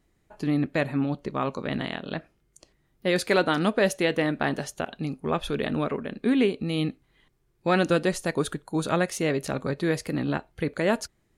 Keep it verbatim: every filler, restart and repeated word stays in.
niin perhe muutti Valko-Venäjälle. Ja jos kelataan nopeasti eteenpäin tästä niin kuin lapsuuden ja nuoruuden yli, niin vuonna tuhatyhdeksänsataakuusikymmentäkuusi Aleksijevits alkoi työskennellä Pripkajatskassa